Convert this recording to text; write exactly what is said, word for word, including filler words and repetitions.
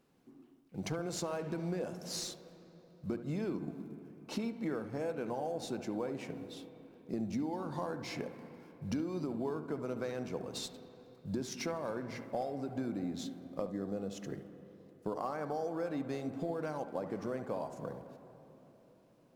And turn aside to myths. But you, keep your head in all situations. Endure hardship. Do the work of an evangelist. Discharge all the duties of your ministry. For I am already being poured out like a drink offering.